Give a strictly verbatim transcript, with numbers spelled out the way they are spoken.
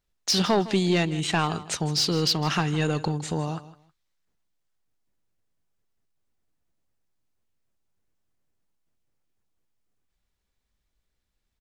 之后毕业你想从事什么行业的工作？